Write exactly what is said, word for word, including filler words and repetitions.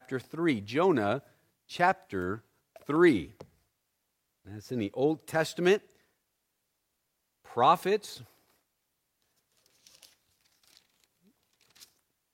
chapter three. Jonah chapter three. That's in the Old Testament. Prophets.